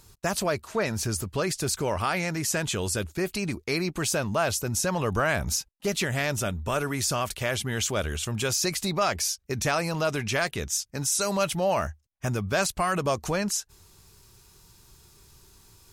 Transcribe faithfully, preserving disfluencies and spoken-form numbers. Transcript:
That's why Quince is the place to score high-end essentials at fifty to eighty percent less than similar brands. Get your hands on buttery soft cashmere sweaters from just sixty bucks, Italian leather jackets, and so much more. And the best part about Quince?